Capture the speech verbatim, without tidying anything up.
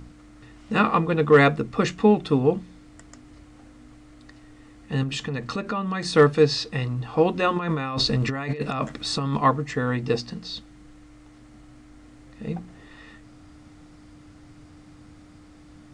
Now I'm going to grab the push-pull tool, and I'm just going to click on my surface and hold down my mouse and drag it up some arbitrary distance. Okay.